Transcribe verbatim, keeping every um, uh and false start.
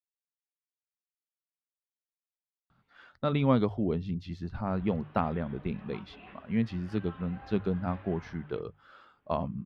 那另外一个互文性，其实它用大量的电影类型嘛，因为其实这个跟这跟它过去的，嗯，